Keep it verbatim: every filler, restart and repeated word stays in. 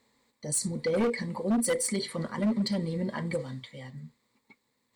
Das Modell kann grundsätzlich von allen Unternehmen angewandt werden.